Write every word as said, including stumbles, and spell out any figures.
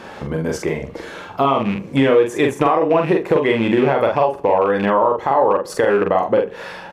in this game. Um, you know, it's it's not a one-hit kill game. You do have a health bar, and there are power-ups scattered about, but